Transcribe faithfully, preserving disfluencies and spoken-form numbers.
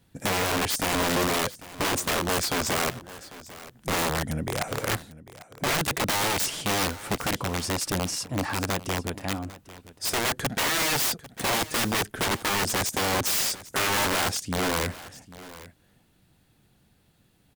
and the understanding that once that list was up, they were going to be out of there. Why are the Caballeros here for Critical Resistance, and how did that deal go down? So the Caballeros connected with Critical Resistance early last year.